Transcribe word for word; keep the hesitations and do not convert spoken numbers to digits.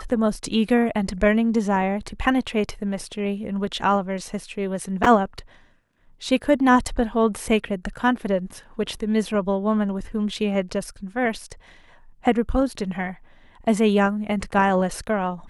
the most eager and burning desire to penetrate the mystery in which Oliver's history was enveloped, she could not but hold sacred the confidence which the miserable woman with whom she had just conversed had reposed in her, as a young and guileless girl.